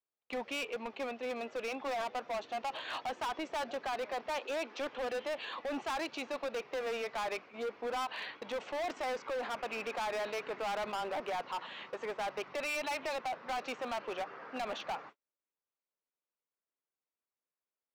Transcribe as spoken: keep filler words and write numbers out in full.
क्योंकि मुख्यमंत्री हेमंत सोरेन को यहाँ पर पहुंचना था और साथ ही साथ जो कार्यकर्ता एकजुट हो रहे थे, उन सारी चीजों को देखते हुए ये कार्य ये पूरा जो फोर्स है उसको यहाँ पर ईडी कार्यालय के द्वारा मांगा गया था। इसके साथ देखते रहिए लाइव रांची से मैं पूजा। नमस्कार।